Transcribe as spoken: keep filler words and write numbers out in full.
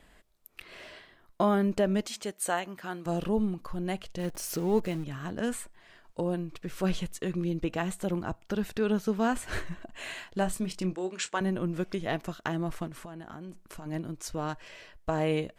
Und damit ich dir zeigen kann, warum Connected so genial ist, und bevor ich jetzt irgendwie in Begeisterung abdrifte oder sowas, lass mich den Bogen spannen und wirklich einfach einmal von vorne anfangen. Und zwar bei